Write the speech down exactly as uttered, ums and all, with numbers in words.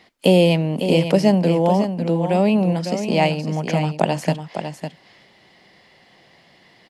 Em, y después en, eh, Dubrovnik, no sé si hay mucho más para hacer.